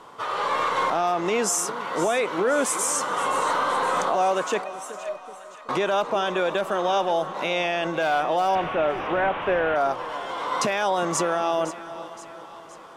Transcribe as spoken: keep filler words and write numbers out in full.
Um, these white roosts allow the chickens to get up onto a different level and uh, allow them to wrap their uh, talons around